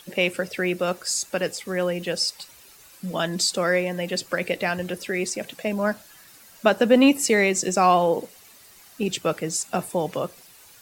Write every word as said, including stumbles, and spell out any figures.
pay for three books, but it's really just one story and they just break it down into three, so you have to pay more. But the Beneath series is all, each book is a full book.